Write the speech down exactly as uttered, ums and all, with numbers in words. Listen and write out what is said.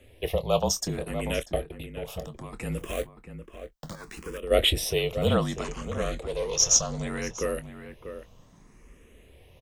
different levels to it. I mean, I've talked to people for the book and the pod, and the pod, people that are actually saved literally by the lyric, whether it was a song lyric or